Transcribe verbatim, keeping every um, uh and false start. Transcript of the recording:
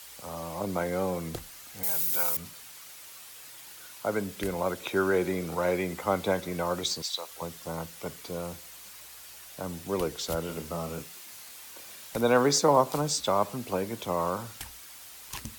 uh, on my own, and um, I've been doing a lot of curating, writing, contacting artists and stuff like that, but uh, I'm really excited about it. And then every so often I stop and play guitar.